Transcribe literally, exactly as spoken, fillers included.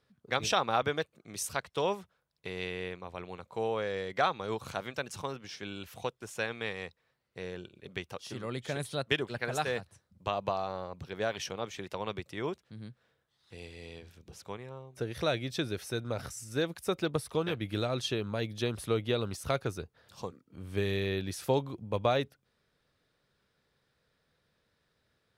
גם שם היה באמת משחק טוב, אבל מונקו גם, היו חייבים את הניצחון הזה בשביל לפחות לסיים ביתיות. שלא להיכנס לקלחת. ברביעייה הראשונה בשביל יתרון הביתיות. ובסקוניה... צריך להגיד שזה הפסד מאכזב קצת לבסקוניה, בגלל שמייק ג'יימס לא הגיע למשחק הזה. נכון. ולספוג בבית...